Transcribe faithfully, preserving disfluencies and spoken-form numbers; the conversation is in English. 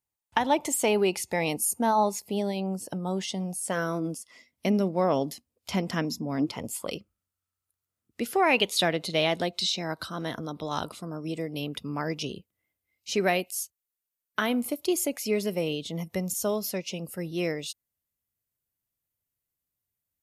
I'd like to say we experience smells, feelings, emotions, sounds in the world ten times more intensely. Before I get started today, I'd like to share a comment on the blog from a reader named Margie. She writes, I'm fifty-six years of age and have been soul searching for years.